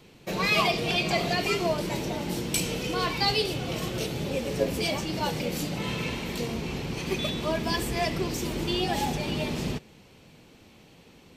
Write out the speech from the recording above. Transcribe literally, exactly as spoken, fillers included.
देखिए चलता भी बहुत अच्छा है, मारता भी नहीं, ये तो सबसे अच्छी बात है। और बस खूबसूरती होनी चाहिए।